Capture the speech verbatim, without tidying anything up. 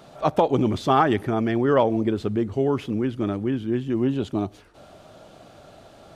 I thought when the Messiah come, man, we were all going to get us a big horse, and we was going to, we was, we was just going to